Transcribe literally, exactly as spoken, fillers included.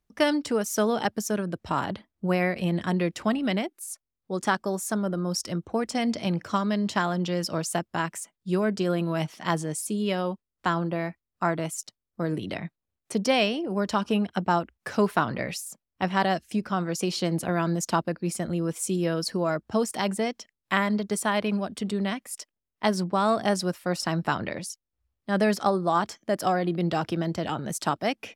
Welcome to a solo episode of the pod, where in under twenty minutes, we'll tackle some of the most important and common challenges or setbacks you're dealing with as a C E O, founder, artist, or leader. Today, we're talking about co-founders. I've had a few conversations around this topic recently with C E Os who are post-exit and deciding what to do next, as well as with first-time founders. Now, there's a lot that's already been documented on this topic,